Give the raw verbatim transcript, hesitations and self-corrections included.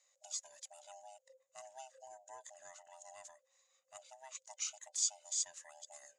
He starts making work, and Wayne more broken-hearted than ever, and he wished that she could see his sufferings now.